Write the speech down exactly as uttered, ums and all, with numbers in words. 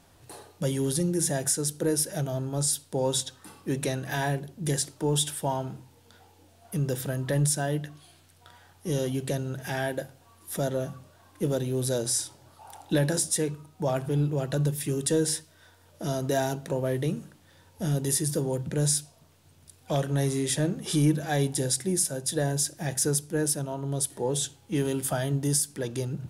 By using this Access Press anonymous post, you can add guest post form in the front end side. Uh, you can add for uh, your users. Let us check what will what are the features uh, they are providing. Uh, this is the WordPress organization. Here I justly searched as Access Press anonymous post. You will find this plugin.